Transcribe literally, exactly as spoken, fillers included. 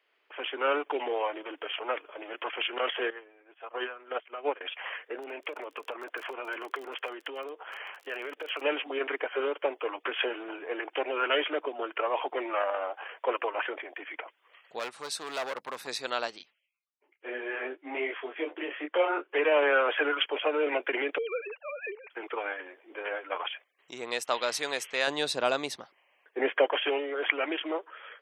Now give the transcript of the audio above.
profesional como a nivel personal. A nivel profesional se desarrollan las labores en un entorno totalmente fuera de lo que uno está habituado, y a nivel personal es muy enriquecedor tanto lo que es el, el entorno de la isla como el trabajo con la, con la población científica. ¿Cuál fue su labor profesional allí? Eh, mi función principal era ser el responsable del mantenimiento dentro de, de la base. ¿Y en esta ocasión, este año, será la misma? En esta ocasión es la misma,